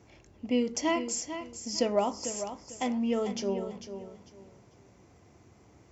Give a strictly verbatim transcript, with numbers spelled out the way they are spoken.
Beautex, Xerox, and Myojo.